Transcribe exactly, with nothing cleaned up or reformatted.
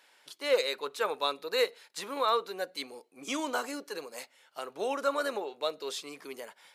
来て、えー、こっちはもうバントで自分はアウトになっても身を投げ打ってでもね、あのボール球でもバントをしに行くみたいな